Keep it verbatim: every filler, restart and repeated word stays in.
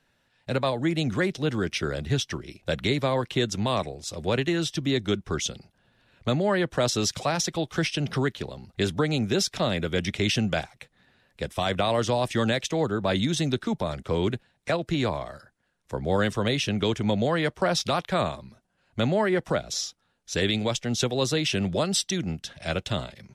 and about reading great literature and history that gave our kids models of what it is to be a good person. Memoria Press's classical Christian curriculum is bringing this kind of education back. Get five dollars off your next order by using the coupon code L P R. For more information, go to memoria press dot com. Memoria Press, saving Western civilization one student at a time.